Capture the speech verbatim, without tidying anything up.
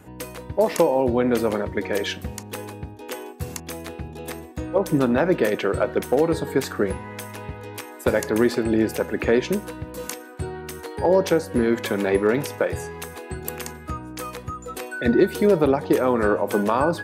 or show all windows of an application. Open the navigator at the borders of your screen. Select the recently used application, or just move to a neighboring space. And if you are the lucky owner of a mouse